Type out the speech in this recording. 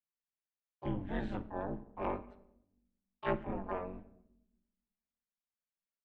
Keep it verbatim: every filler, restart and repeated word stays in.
invisible but everywhere.